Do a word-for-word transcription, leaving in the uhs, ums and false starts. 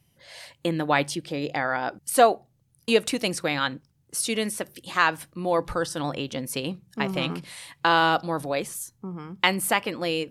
in the Y two K era. So you have two things going on. Students have more personal agency, I mm-hmm. think, uh, more voice. Mm-hmm. And secondly,